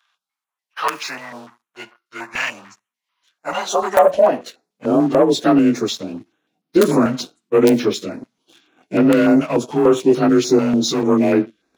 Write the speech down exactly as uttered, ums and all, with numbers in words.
coaching the, the game. And I sort of got a point. You know, that was kind of interesting. Different, but interesting. And then, of course, with Henderson, Silver Knight,